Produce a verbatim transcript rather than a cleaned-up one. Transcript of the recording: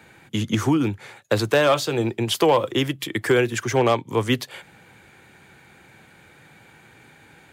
i, i huden. Altså, der er også sådan en, en stor, evigt kørende diskussion om, hvorvidt